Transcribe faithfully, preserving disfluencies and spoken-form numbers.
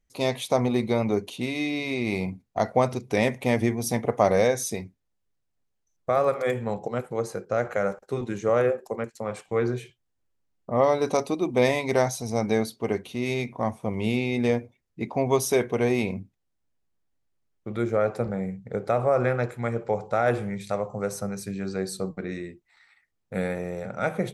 Quem é que está me ligando aqui? Há quanto tempo? Quem é vivo sempre aparece. Fala, meu irmão, como é que você tá, cara? Tudo jóia? Como é que estão as coisas? Olha, tá tudo bem, graças a Deus por aqui, com a família e com você por aí. Tudo jóia também. Eu tava lendo aqui uma reportagem, a gente estava conversando esses dias aí sobre é, a